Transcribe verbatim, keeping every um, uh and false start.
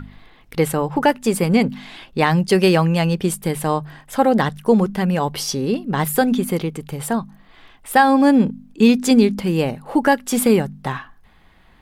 그래서 후각지세는 양쪽의 역량이 비슷해서 서로 낮고 못함이 없이 맞선 기세를 뜻해서 싸움은 일진일퇴의 후각지세였다.